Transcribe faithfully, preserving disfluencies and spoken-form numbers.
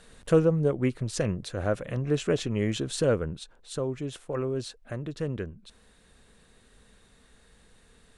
Tell them that we consent to have endless retinues of servants, soldiers, followers, and attendants.